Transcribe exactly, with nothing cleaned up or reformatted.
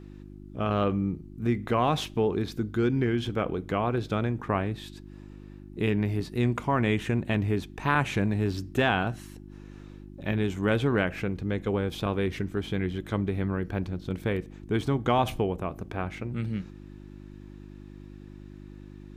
Um, the gospel is the good news about what God has done in Christ, in his incarnation and his passion, his death, and his resurrection to make a way of salvation for sinners who come to him in repentance and faith. There's no gospel without the passion. Mm-hmm.